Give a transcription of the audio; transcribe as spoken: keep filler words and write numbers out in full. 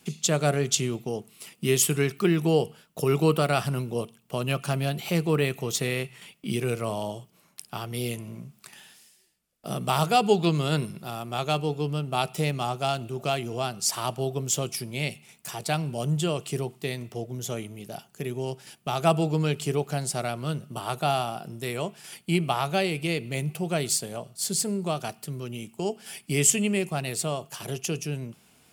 십자가를 지우고 예수를 끌고 골고다라 하는 곳, 번역하면 해골의 곳에 이르러. 아멘. 마가복음은 마가복음은 마태, 마가, 누가, 요한 사복음서 중에 가장 먼저 기록된 복음서입니다. 그리고 마가복음을 기록한 사람은 마가인데요. 이 마가에게 멘토가 있어요. 스승과 같은 분이 있고 예수님에 관해서 가르쳐준